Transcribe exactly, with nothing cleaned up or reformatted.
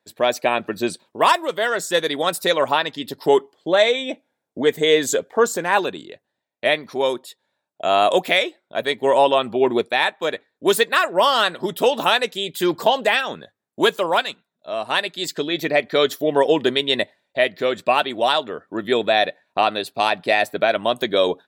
his press conferences. Ron Rivera said that he wants Taylor Heinicke to, quote, play with his personality, end quote. Uh, okay, I think we're all on board with that, but was it not Ron who told Heinicke to calm down with the running? Uh, Heinicke's collegiate head coach, former Old Dominion head coach Bobby Wilder, revealed that on this podcast about a month ago.